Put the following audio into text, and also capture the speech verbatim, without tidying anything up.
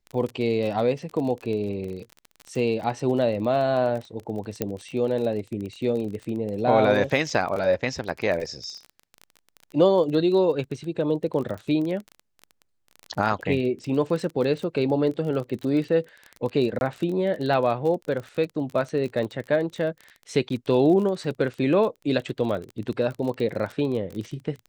porque a veces como que se hace una de más o como que se emociona en la definición y define de O la lado. defensa, o la defensa flaquea a veces. No, yo digo específicamente con Rafinha, Ah, ok. que si no fuese por eso, que hay momentos en los que tú dices, ok, Rafinha la bajó perfecto, un pase de cancha a cancha, se quitó uno, se perfiló y la chutó mal. Y tú quedas como que, Rafinha, hiciste